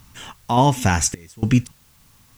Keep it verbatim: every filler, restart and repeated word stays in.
All fast days will be